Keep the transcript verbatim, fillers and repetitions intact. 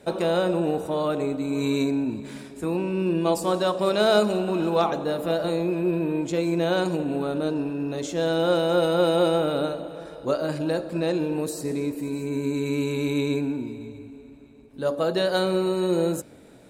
كانوا خالدين ثم صدقناهم الوعد فأنجيناهم ومن نشاء وأهلكنا المسرفين. لقد أنزل